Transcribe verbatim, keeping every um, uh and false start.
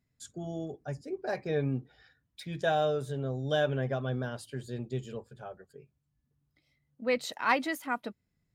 school, I think back in two thousand eleven, I got my master's in digital photography. Which I just have to